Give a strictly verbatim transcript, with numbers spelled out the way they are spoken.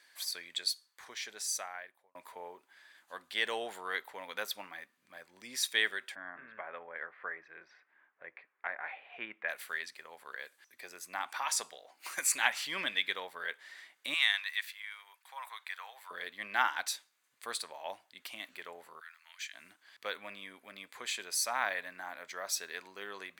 So you just push it aside, quote unquote, or get over it, quote unquote. That's one of my, my least favorite terms, mm. by the way, or phrases. Like, I, I hate that phrase, get over it, because it's not possible. It's not human to get over it. And if you, quote unquote, get over it, you're not. First of all, you can't get over an emotion. But when you when you push it aside and not address it, it literally